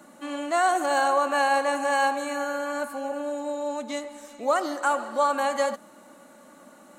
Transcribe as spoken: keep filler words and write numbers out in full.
وَمَا لَهَا مِن فُرُوجٍ وَالْأَرْضَ مَدَدْنَاهَا